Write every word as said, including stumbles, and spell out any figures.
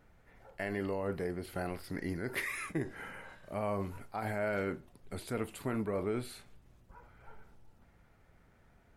Annie, Laura, Davis, Phanex, and Enoch. um, I had a set of twin brothers.